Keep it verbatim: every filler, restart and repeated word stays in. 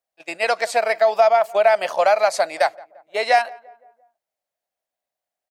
el dinero que se recaudaba fuera a mejorar la sanidad. Y ella